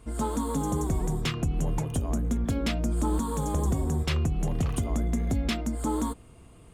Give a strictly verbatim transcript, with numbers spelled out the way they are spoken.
One more time.